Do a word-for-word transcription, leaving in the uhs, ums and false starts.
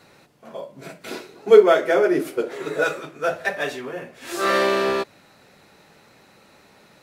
Oh, we won't go any further than that. As you were.